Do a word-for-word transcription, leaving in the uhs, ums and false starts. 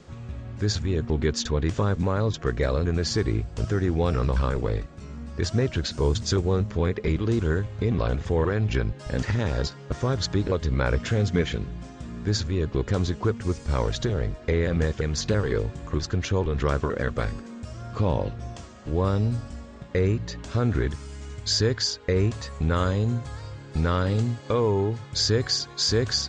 This vehicle gets twenty-five miles per gallon in the city and thirty-one on the highway. This Matrix boasts a one point eight liter inline-four engine and has a five-speed automatic transmission. This vehicle comes equipped with power steering, A M F M stereo, cruise control and driver airbag. Call one eight hundred, six eight nine, nine zero six six